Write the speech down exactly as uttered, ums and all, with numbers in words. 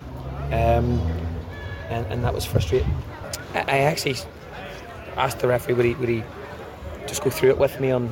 um, and, and that was frustrating. I, I actually asked the referee would he, would he just go through it with me on